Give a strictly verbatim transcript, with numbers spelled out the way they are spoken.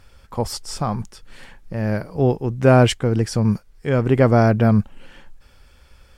kostsamt. Eh, och, och där ska liksom övriga världen